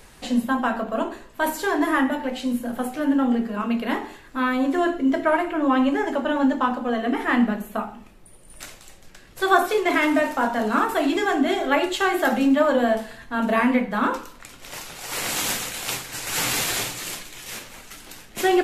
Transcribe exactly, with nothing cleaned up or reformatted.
தான் பார்க்க போறோம். ஃபர்ஸ்ட் வந்து ஹேண்ட்பேக் கலெக்ஷன்ஸ் ஃபர்ஸ்ட்ல இருந்து நான் உங்களுக்கு காமிக்கிறேன். இது இந்த ப்ராடக்ட் ஒன்று வாங்கியிருந்தேன். அதுக்கப்புறம் வந்து பார்க்க போறது எல்லாமே ஹேண்ட்பேக்ஸ் தான். ஸோ ஃபர்ஸ்ட் இந்த ஹேண்ட்பேக் பார்த்தலாம். ஸோ இது வந்து ரைட் சாய்ஸ் அப்படின்ற ஒரு பிராண்டட் தான்.